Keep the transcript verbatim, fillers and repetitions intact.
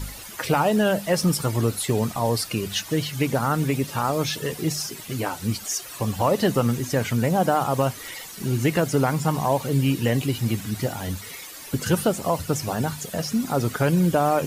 kleine Essensrevolution ausgeht, sprich vegan, vegetarisch, ist ja nichts von heute, sondern ist ja schon länger da, aber sickert so langsam auch in die ländlichen Gebiete ein. Betrifft das auch das Weihnachtsessen? Also können da